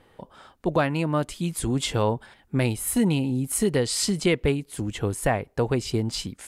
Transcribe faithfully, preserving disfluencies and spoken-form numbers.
不管你有没有踢足球，每四年一次的世界杯足球赛都会掀起